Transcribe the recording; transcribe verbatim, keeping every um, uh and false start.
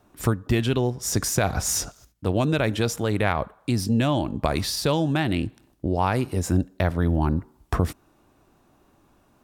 for digital success, the one that I just laid out, is known by so many. Why isn't everyone performing?